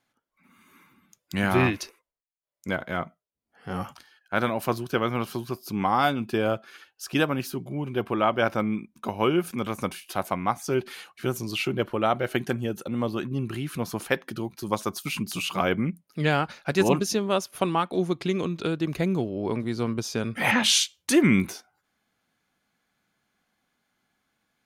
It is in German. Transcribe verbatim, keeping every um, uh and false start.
Ja. Wild. Ja, ja. Ja. Er hat dann auch versucht, er weiß nicht, versucht das zu malen und der, es geht aber nicht so gut und der Polarbär hat dann geholfen, hat das natürlich total vermasselt. Ich finde das dann so schön, der Polarbär fängt dann hier jetzt an, immer so in den Brief noch so fett gedruckt, so was dazwischen zu schreiben. Ja, hat jetzt und, ein bisschen was von Marc-Uwe Kling und äh, dem Känguru irgendwie so ein bisschen. Ja, stimmt.